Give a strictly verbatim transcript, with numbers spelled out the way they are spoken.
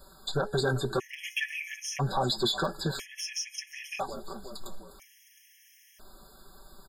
represented the sometimes destructive.